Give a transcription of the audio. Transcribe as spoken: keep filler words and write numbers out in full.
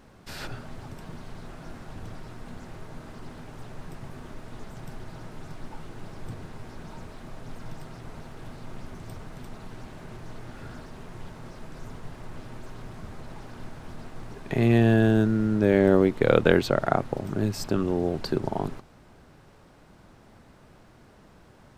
And there we go. There's our apple. It's stemmed a little too long.